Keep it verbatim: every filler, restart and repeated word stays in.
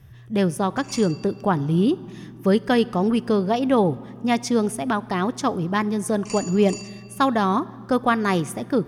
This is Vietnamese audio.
đều do các trường tự quản lý. Với cây có nguy cơ gãy đổ, nhà trường sẽ báo cáo cho Ủy ban Nhân dân quận huyện. Sau đó, cơ quan này sẽ cử